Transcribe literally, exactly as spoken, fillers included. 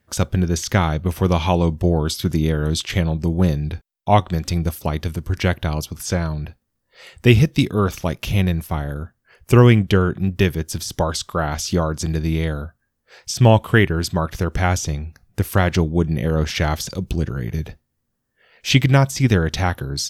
up into the sky before the hollow bores through the arrows channeled the wind, augmenting the flight of the projectiles with sound. They hit the earth like cannon fire, throwing dirt and divots of sparse grass yards into the air. Small craters marked their passing, the fragile wooden arrow shafts obliterated. She could not see their attackers,